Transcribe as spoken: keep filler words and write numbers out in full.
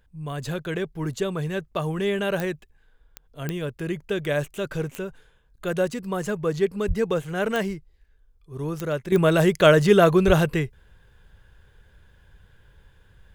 माझ्याकडे पुढच्या महिन्यात पाहुणे येणार आहेत आणि अतिरिक्त गॅसचा खर्च कदाचित माझ्या बजेटमध्ये बसणार नाही. रोज रात्री मला ही काळजी लागून राहते.